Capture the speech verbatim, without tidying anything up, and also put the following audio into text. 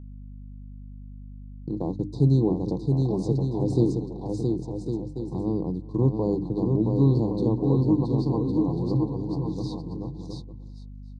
그러니까 그 태닝을 살짝 태닝을 살짝 발세우고 발세우고 발세우고 아 아니 그럴 바에 그냥 몸 부는 사람 제가 보는 사람 설명하면 되나?